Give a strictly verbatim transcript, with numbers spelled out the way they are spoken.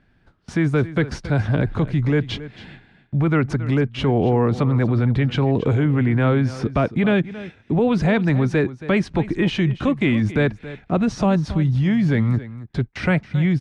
sees they fixed a cookie glitch. Whether it's a glitch or, or something that was intentional, who really knows? But, you know, what was happening was that Facebook issued cookies that other sites were using to track users.